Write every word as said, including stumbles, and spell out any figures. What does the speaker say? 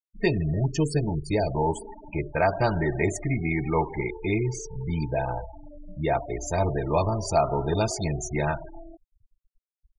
Existen muchos enunciados que tratan de describir lo que es vida, y a pesar de lo avanzado de la ciencia,